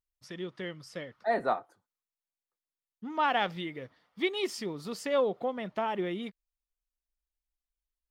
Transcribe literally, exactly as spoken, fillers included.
seria o termo certo. É, exato. Maravilha. Vinícius, o seu comentário aí.